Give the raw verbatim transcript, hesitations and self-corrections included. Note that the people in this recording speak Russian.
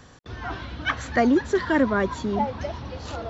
Столица Хорватии.